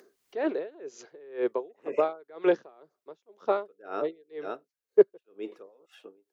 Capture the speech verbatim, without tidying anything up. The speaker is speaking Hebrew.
כן, ארז, ברוך הבא גם לך. מה שלומך? תודה, תודה. שלומי טוב, שלומי